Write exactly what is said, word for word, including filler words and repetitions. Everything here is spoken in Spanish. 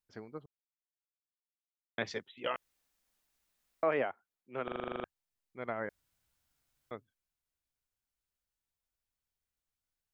segundos. Una excepción. Oh, ya. No, no, no, no, no, no.